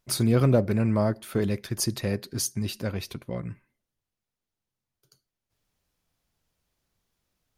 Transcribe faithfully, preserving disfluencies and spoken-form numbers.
funktionierender Binnenmarkt für Elektrizität ist nicht errichtet worden.